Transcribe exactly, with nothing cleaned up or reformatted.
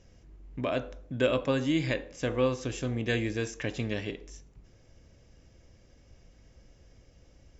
but the apology had several social media users scratching their heads